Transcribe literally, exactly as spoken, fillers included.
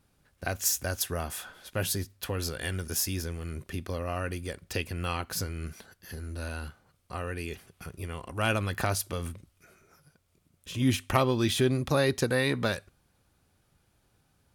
that's that's rough, especially towards the end of the season when people are already get taking knocks and and uh, already you know right on the cusp of you probably shouldn't play today, but